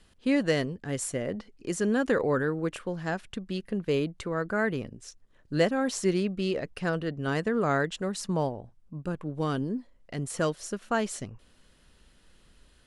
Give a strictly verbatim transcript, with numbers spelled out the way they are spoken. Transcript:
"Here, then," I said, "is another order which will have to be conveyed to our guardians. Let our city be accounted neither large nor small, but one and self-sufficing."